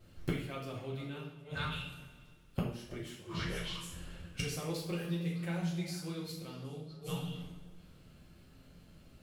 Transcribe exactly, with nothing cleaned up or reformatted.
Prichádza hodina a už prišla. Že sa rozprchnete každý svojou stranou